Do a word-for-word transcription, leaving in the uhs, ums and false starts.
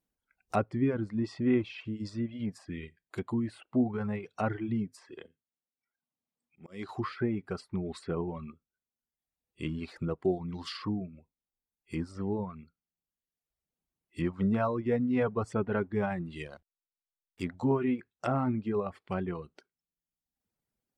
Отверзлись вещи и девицы, как у испуганной орлицы. Моих ушей коснулся он, и их наполнил шум и звон. И внял я небо содроганья, и горей ангелов полет.